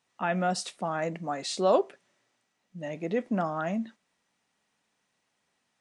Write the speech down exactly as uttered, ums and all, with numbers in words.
I must find my slope, negative nine,